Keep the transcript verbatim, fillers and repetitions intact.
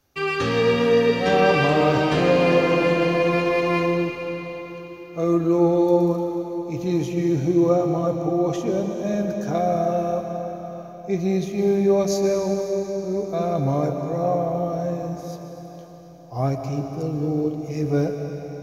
O Lord, it is you who are my portion and cup. It is you yourself who are my prize. I keep the Lord ever